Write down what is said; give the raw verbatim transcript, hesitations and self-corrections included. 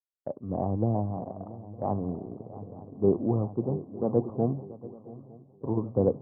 مقامها يعني ضايقوها وكده، سابتهم تروح البلد.